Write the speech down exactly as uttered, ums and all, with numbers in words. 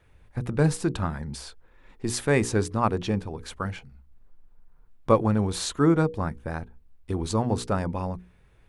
At the best of times, his face has not a gentle expression. But when it was screwed up like that, it was almost diabolical.